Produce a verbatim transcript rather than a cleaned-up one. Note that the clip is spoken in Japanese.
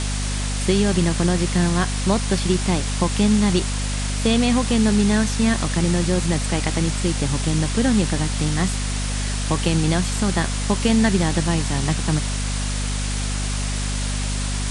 水曜日のこの時間はもっと知りたい保険ナビ。生命保険の見直しやお金の上手な使い方について保険のプロに伺っています。保険見直し相談、保険ナビのアドバイザー中亀